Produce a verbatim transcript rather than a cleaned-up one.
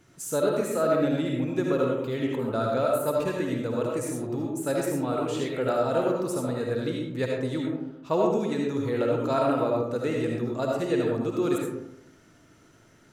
ಸರತಿ ಸಾಲಿನಲ್ಲಿ ಮುಂದೆ ಬರಲು ಕೇಳಿಕೊಂಡಾಗ ಸಭ್ಯತೆಯಿಂದ ವರ್ತಿಸುವುದು ಸರಿಸುಮಾರು ಶೇಕಡ ಅರವತ್ತು ಸಮಯದಲ್ಲಿ ವ್ಯಕ್ತಿಯು ಹೌದು ಎಂದು ಹೇಳಲು ಕಾರಣವಾಗುತ್ತದೆ ಎಂದು ಅಧ್ಯಯನವೊಂದು ತೋರಿಸಿದೆ.